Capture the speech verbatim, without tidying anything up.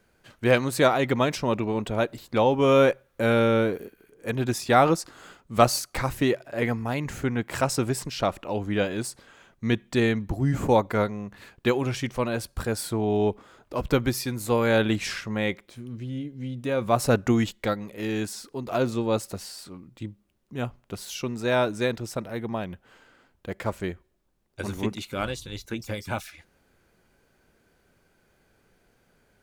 Wir haben uns ja allgemein schon mal drüber unterhalten. Ich glaube, äh, Ende des Jahres, was Kaffee allgemein für eine krasse Wissenschaft auch wieder ist, mit dem Brühvorgang, der Unterschied von Espresso, ob der ein bisschen säuerlich schmeckt, wie, wie der Wasserdurchgang ist und all sowas, das, die, ja, das ist schon sehr, sehr interessant allgemein, der Kaffee. Also finde ich gar nicht, denn ich trinke keinen Kaffee.